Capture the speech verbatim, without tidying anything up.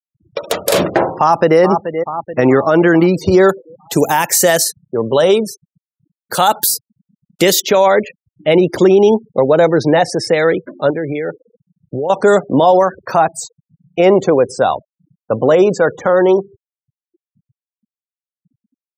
Pop it in, Pop it in. Pop it and you're underneath here to access your blades, cups, discharge, any cleaning or whatever's necessary under here. Walker mower cuts into itself. The blades are turning